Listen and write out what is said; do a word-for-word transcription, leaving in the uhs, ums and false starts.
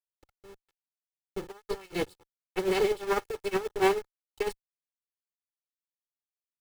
And then interrupted the old man just